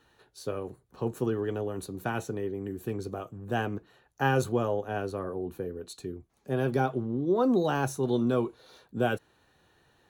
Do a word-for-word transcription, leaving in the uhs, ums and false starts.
So hopefully we're going to learn some fascinating new things about them as well as our old favorites too. And I've got one last little note that